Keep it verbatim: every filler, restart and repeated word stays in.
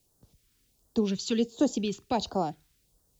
ты уже все лицо себе испачкала